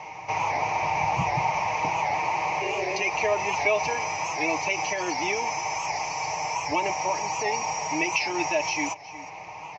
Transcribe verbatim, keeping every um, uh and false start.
Take care of your filter. It'll take care of you. One important thing, make sure that you